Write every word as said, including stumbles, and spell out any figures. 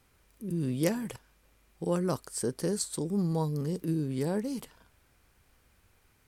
ugjerd, og har lagt seg til så mange ugjerde.